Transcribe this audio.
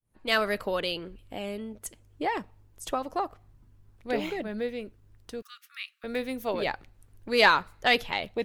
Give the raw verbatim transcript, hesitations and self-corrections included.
Now we're recording and yeah, it's twelve o'clock. We're, we're moving, two o'clock for me. We're moving forward. Yeah, we are. Okay. We're